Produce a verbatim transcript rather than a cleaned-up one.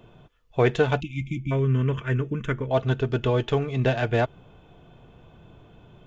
Heute hat der Äggebau nur noch eine untergeordnete Bedeutung in der Erwerbs-